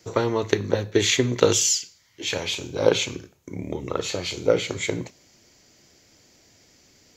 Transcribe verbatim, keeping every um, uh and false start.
paima taip apie šimtas šešiasdešimt, būna šešiasdešimt šimtas.